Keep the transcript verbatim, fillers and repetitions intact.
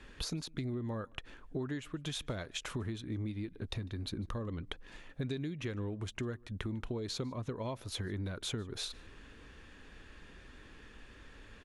Absence being remarked, orders were dispatched for his immediate attendance in Parliament, and the new general was directed to employ some other officer in that service.